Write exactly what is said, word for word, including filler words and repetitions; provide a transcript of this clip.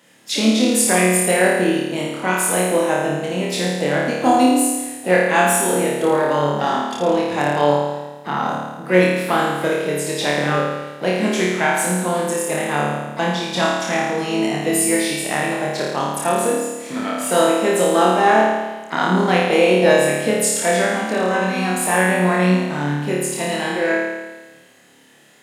Changing Strides Therapy in Cross Lake will have the miniature therapy ponies. They're absolutely adorable, um, totally petable, uh, great fun for the kids to check them out. Lake Country Crafts and Cones is going to have bungee jump trampoline, and this year she's adding a bunch of bounce houses. Uh-huh. So the kids will love that. Uh, Moonlight Bay does a kids treasure hunt at eleven a.m. Saturday morning. Uh, kids ten and under